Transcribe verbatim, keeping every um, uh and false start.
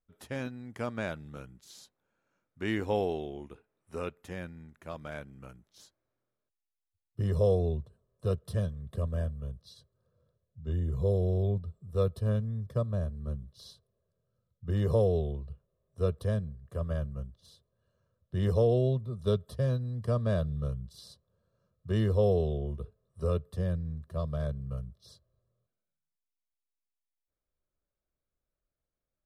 Ten Commandments. Behold the Ten Commandments. Behold the Ten Commandments. Behold the Ten Commandments. Behold the Ten Commandments. Behold the Ten Commandments. Behold the Ten Commandments.